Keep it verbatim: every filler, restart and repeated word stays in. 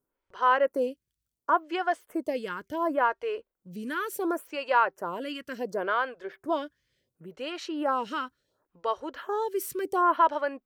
भारते अव्यवस्थितयातायाते विना समस्यया चालयतः जनान् दृष्ट्वा विदेशीयाः बहुधा विस्मिताः भवन्ति।